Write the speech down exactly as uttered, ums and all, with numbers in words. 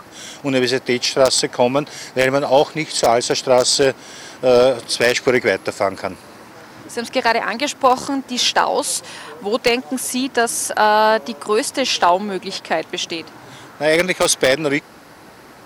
Universitätsstraße kommen, weil man auch nicht zur Alserstraße äh, zweispurig weiterfahren kann. Sie haben es gerade angesprochen, die Staus. Wo denken Sie, dass äh, die größte Staumöglichkeit besteht? Na, eigentlich aus beiden Richtungen.